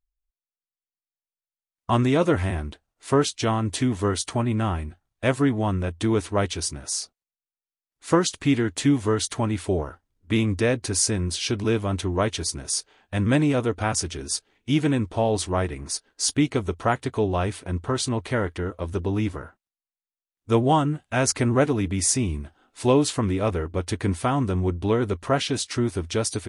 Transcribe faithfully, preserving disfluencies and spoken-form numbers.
On the other hand, First John two verse twenty-nine, every one that doeth righteousness. First Peter two verse twenty-four, being dead to sins should live unto righteousness, and many other passages, even in Paul's writings, speak of the practical life and personal character of the believer. The one, as can readily be seen, flows from the other, but to confound them would blur the precious truth of justification.